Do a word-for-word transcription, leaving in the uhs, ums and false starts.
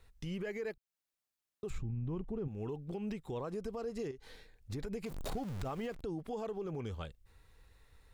টি ব্যাগের এক সুন্দর করে মোড়কবন্দি করা যেতে পারে যে, যেটা দেখে খুব দামি একটা উপহার বলে মনে হয়।